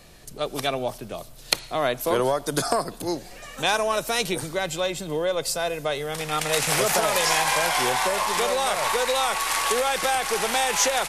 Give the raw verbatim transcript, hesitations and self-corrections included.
Oh, we got to walk the dog. All right, folks. Got to walk the dog. Ooh. Matt, I want to thank you. Congratulations. We're real excited about your Emmy nomination. Real proud of you, man. Thank you. Thank you. Good luck. Good luck. Be right back with the Mad Chef.